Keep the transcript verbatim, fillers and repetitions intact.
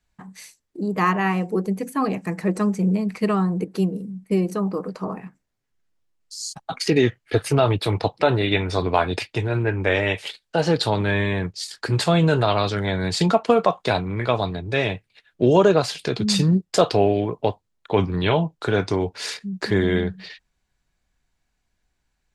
이 나라의 모든 특성을 약간 결정짓는 그런 느낌이 들 정도로 더워요. 확실히 베트남이 좀 덥다는 얘기는 저도 많이 듣긴 했는데, 사실 저는 근처에 있는 나라 중에는 싱가포르밖에 안 가봤는데, 오월에 갔을 때도 음, 진짜 더웠거든요. 그래도 그 음,